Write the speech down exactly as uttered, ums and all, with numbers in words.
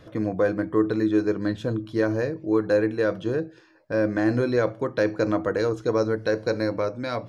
आपके मोबाइल में टोटली जो इधर मेंशन किया है वो डायरेक्टली आप जो है मैनुअली आपको टाइप करना पड़ेगा। उसके बाद में टाइप करने के बाद में आप